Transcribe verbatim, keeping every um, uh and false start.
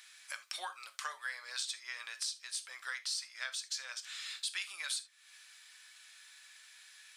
important the program is to you, and it's it's been great to see you have success. Speaking of